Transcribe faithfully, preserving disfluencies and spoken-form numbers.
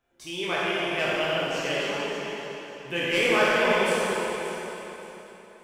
Team, I think we have left on schedule. The game I